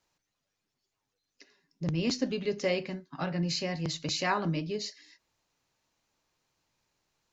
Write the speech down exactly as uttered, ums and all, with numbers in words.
De measte biblioteken organisearje spesjale middeis dêr't ynstellingen oer skielde.